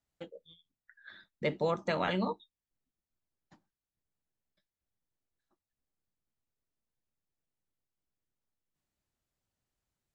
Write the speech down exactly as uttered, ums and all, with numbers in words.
deporte o algo?